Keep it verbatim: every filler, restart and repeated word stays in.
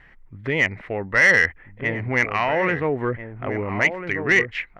Then forbear, and when all is over, I will make thee rich,